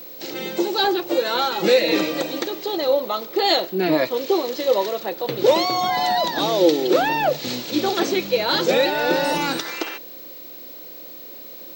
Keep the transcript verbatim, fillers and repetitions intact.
수고하셨고요. 네. 이제 민속촌에 온 만큼 네. 전통 음식을 먹으러 갈 겁니다. 아우. 이동하실게요. 네.